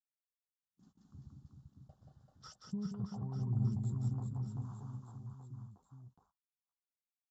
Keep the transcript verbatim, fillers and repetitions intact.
Что ж такое?